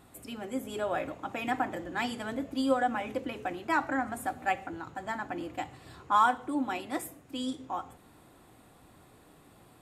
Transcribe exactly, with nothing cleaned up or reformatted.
Three வந்து zero ஆகிடும். அப்போ என்ன பண்ணுறதுன்னா இதை வந்து த்ரீயோட மல்டிப்ளை பண்ணிவிட்டு அப்புறம் நம்ம சப்ட்ராக்ட் பண்ணலாம். அதுதான் நான் பண்ணியிருக்கேன். R two minus three R